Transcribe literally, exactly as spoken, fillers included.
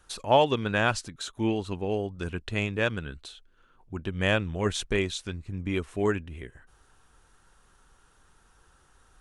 All the monastic schools of old that attained eminence would demand more space than can be afforded here.